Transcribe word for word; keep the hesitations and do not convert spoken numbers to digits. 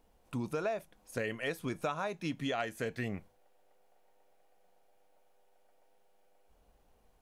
To the left, same as with the high D P I setting.